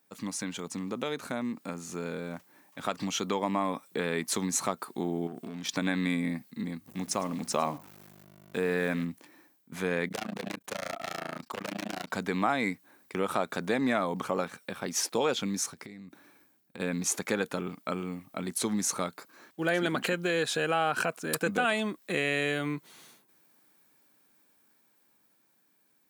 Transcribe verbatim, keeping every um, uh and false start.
נושאים שרצינו לדבר איתכם, אז אחד, כמו שדור אמר, עיצוב משחק הוא, הוא משתנה ממוצר למוצר, וגם באמת כל העניין האקדמי, כאילו איך האקדמיה, או בכלל איך ההיסטוריה של משחקים, מסתכלת על, על, על עיצוב משחק. אולי אם למקד שאלה אחת את הטיים,